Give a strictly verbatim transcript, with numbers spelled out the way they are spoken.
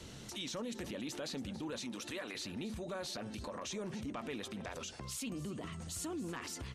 Y son especialistas en pinturas industriales, ignífugas, anticorrosión y papeles pintados. Sin duda, son más.